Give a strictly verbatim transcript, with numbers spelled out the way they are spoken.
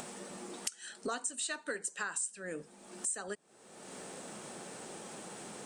Lots of shepherds pass through, selling